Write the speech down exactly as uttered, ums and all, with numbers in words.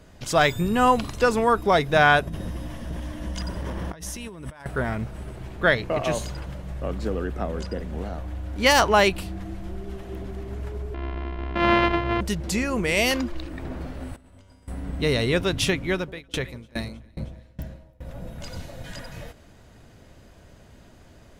It's like, nope, doesn't work like that. I see you in the background. Great. Uh-oh. It just auxiliary power is getting low. Yeah, like what to do, man? Yeah, yeah, you're the chick. You're the big chicken thing.